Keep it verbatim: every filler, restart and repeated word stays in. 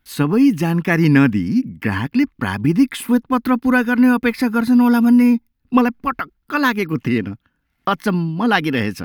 सबै जानकारी नदिई ग्राहकले प्राविधिक श्वेतपत्र पुरा गर्ने अपेक्षा गर्छन् होला भन्ने मलाई पटक्क लागेको थिएन। अचम्म लागिरहेछ।